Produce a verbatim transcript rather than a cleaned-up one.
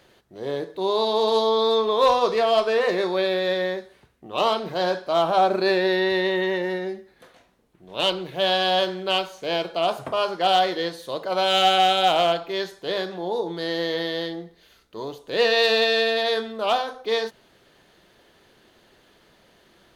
Metolodia deue, noan hetarre, noan henna certas pas gaire socada que este moment, tostem a que